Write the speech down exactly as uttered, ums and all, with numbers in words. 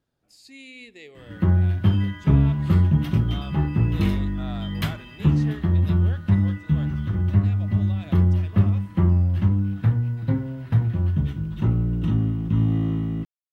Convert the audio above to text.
See, they were uh, at their jobs, um, they uh, were out in nature, and they worked and worked and worked. They didn't have a whole lot of time off.